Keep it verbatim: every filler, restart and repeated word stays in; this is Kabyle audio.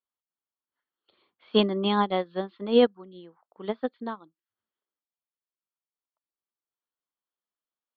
Sin-nni alerẓan-nsen ay abunyiw, kul ass ad ttnaɣen.